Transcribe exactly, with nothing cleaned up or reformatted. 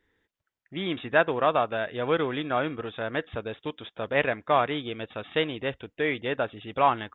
Viimsi täduradade ja Võru linna ümbruse metsades tutvustab R M K riigimetsas seni tehtud töid ja edasisi plaane.